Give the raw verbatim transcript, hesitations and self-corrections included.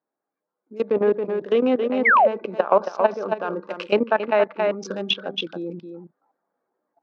Wir benötigen dringend Einheit in der Aussage und damit Erkennbarkeit in unseren Strategien.